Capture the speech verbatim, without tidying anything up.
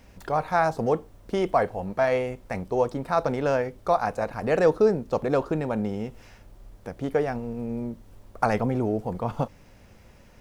ก็ถ้าสมมติพี่ปล่อยผมไปแต่งตัวกินข้าวตอนนี้เลยก็อาจจะถ่ายได้เร็วขึ้นจบได้เร็วขึ้นในวันนี้แต่พี่ก็ยังอะไรก็ไม่รู้ผมก็